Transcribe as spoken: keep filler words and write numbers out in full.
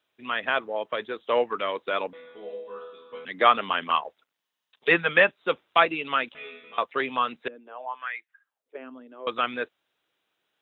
in my head, well, if I just overdose, that'll be cool versus putting a gun in my mouth. In the midst of fighting my case, about three months in, now all my family knows I'm this